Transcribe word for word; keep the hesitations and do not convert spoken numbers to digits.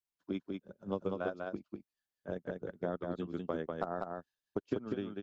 week, week, another last week, week. Uh, Garda was injured by a car. But generally,